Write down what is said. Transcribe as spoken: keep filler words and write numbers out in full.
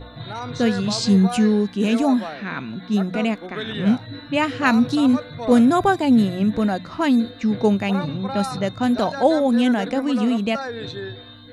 所以神就佢用含金嘅咧講，呢含金本老百嘅人本來看主公嘅人，都是在看到哦，原來嗰位有一粒。